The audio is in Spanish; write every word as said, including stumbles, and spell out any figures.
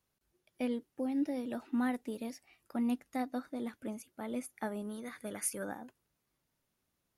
El Puente de los Mártires conecta dos de las principales avenidas de la ciudad.